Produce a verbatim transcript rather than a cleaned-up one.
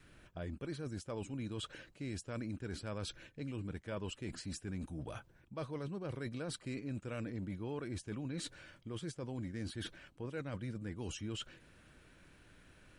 a empresas de Estados Unidos que están interesadas en los mercados que existen en Cuba. Bajo las nuevas reglas que entran en vigor este lunes, los estadounidenses podrán abrir negocios